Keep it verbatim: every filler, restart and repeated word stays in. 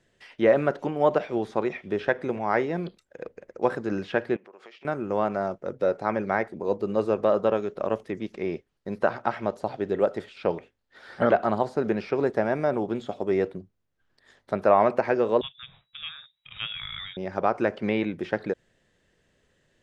يا اما تكون واضح وصريح بشكل معين، واخد الشكل البروفيشنال اللي هو انا ب- بتعامل معاك بغض النظر بقى درجة قرابتي بيك ايه، انت أح- احمد صاحبي دلوقتي في الشغل. حلو. لا، انا هفصل بين الشغل تماما وبين صحوبيتنا. فانت لو عملت حاجة غلط يعني هبعت لك ميل بشكل